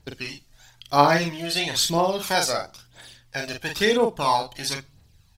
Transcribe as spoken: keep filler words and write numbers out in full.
the beet. I'm using a small khazak, and the potato pulp is a